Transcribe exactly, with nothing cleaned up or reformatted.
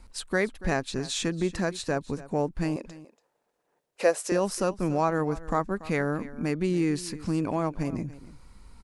Scraped patches should be touched up with cold paint. Castile soap and water with proper care may be used to clean oil painting.